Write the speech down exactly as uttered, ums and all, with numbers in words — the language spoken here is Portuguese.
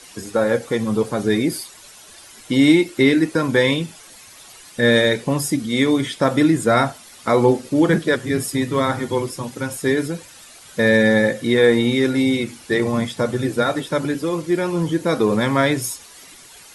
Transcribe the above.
coisas da época, ele mandou fazer isso. E ele também é, conseguiu estabilizar a loucura que havia sido a Revolução Francesa, é, e aí ele deu uma estabilizada, estabilizou virando um ditador, né? Mas